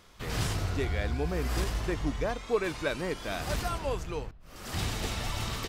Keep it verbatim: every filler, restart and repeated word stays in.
Llega el momento de jugar por el planeta. ¡Hagámoslo!